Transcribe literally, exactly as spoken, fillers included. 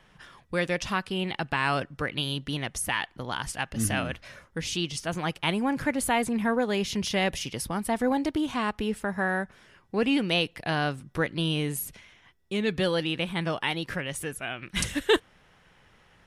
where they're talking about Brittany being upset the last episode, mm-hmm. where she just doesn't like anyone criticizing her relationship. She just wants everyone to be happy for her. What do you make of Brittany's inability to handle any criticism?